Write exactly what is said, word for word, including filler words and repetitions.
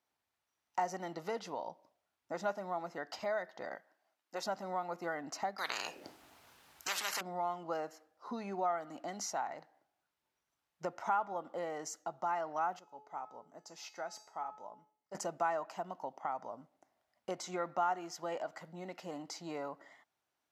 as an individual. There's nothing wrong with your character. There's nothing wrong with your integrity. There's nothing wrong with who you are on the inside. The problem is a biological problem. It's a stress problem. It's a biochemical problem. It's your body's way of communicating to you